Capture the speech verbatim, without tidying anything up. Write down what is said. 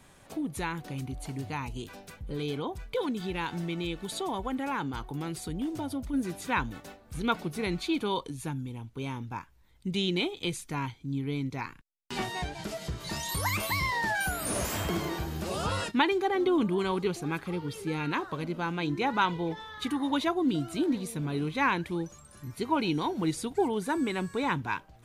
khudza kayendetsedwe kake. Lero tiwunikira mmene kusowa kwa ndalama komanso nyumba zophunzitsiramo zimakhudzira ntchito za mmera mpoyamba. Ndine Esther Nyirenda. Malingana ndi unduna kuti osamakhale kusiyana pakati pa amayi ndi abambo, chitukuko cha kumidzi ndi chisamaliro cha anthu. M'dziko lino muli sukulu za mmera mpoyamba